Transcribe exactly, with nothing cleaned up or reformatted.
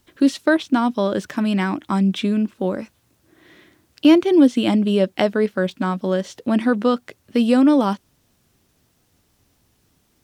whose first novel is coming out on June fourth. Antin was the envy of every first novelist when her book, The Yonalath